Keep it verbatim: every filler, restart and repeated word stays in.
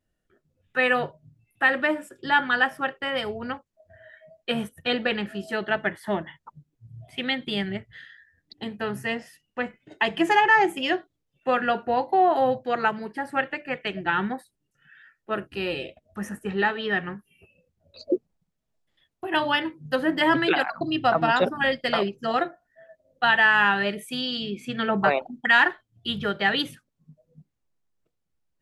pero tal vez la mala suerte de uno es el beneficio de otra persona. ¿Sí me entiendes? Entonces, pues hay que ser agradecidos por lo poco o por la mucha suerte que tengamos, porque pues así es la vida, ¿no? Pero bueno, entonces déjame yo hablar Claro, con mi a papá muchos sobre el no. televisor para ver si, si nos los va a Bueno, comprar y yo te aviso.